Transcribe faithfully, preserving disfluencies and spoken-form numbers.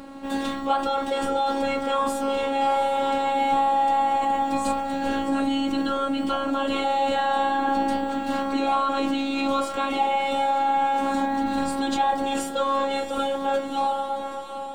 Потом безлунный пес не лез, ходите в доме помалее, найди его скорее, стучать не стонет в этот дом.